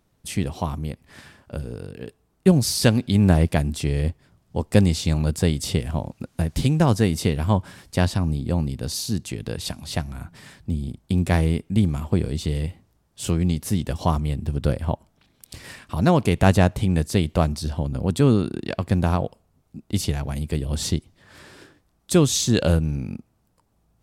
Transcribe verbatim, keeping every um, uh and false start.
去的画面，呃，用声音来感觉我跟你形容的这一切，来听到这一切，然后加上你用你的视觉的想象啊，你应该立马会有一些属于你自己的画面，对不对？好，那我给大家听了这一段之后呢，我就要跟大家一起来玩一个游戏，就是嗯，